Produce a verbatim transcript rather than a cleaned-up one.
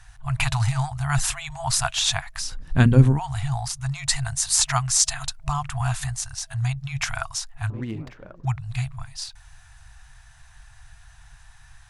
On Kettle Hill there are three more such shacks, and over all the hills the new tenants have strung stout barbed wire fences and made new trails and reared wooden gateways.